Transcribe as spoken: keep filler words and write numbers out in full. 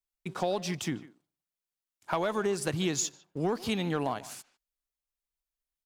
He called you to, however it is that he is working in your life,